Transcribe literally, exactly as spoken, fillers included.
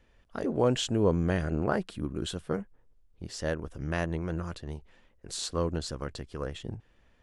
"I once knew a man like you, Lucifer," he said with a maddening monotony and slowness of articulation.